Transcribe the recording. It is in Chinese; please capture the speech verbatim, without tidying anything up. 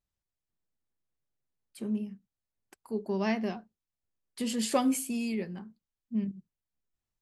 救命啊！国国外的，就是双溪人呢、嗯